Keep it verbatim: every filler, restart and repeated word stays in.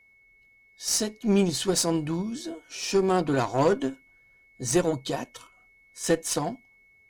sept mille soixante-douze chemin de la Rôde, zéro quatre, sept cents